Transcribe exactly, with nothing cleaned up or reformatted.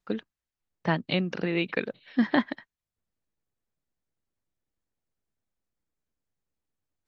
Tan en ridículo.